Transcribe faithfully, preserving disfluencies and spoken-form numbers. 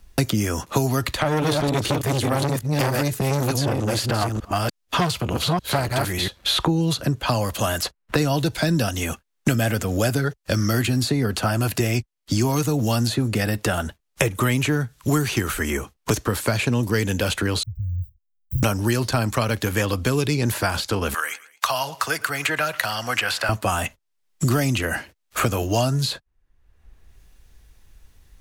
Like you, who work tirelessly to keep things running, everything would suddenly stop. Uh, hospitals, factories, schools, and power plants, they all depend on you. No matter the weather, emergency, or time of day, you're the ones who get it done. At Grainger, we're here for you with professional-grade industrial on real-time product availability and fast delivery. Call, click Grainger dot com, or just stop by. Grainger, for the ones